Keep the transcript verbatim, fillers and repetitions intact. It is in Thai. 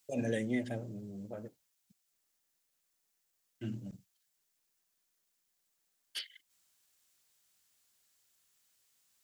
อะไรเงี้ยครับอืมพอจะอืม